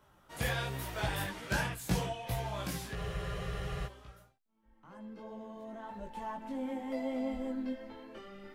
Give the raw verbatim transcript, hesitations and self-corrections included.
I'm the captain.